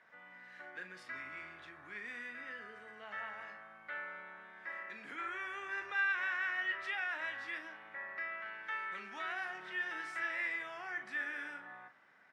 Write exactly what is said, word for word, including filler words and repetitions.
that mislead you with a lie. And who am I to judge you on what you say or do?